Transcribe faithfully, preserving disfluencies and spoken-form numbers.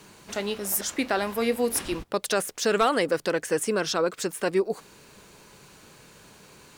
z szpitalem wojewódzkim. Podczas przerwanej we wtorek sesji marszałek przedstawił uchwałę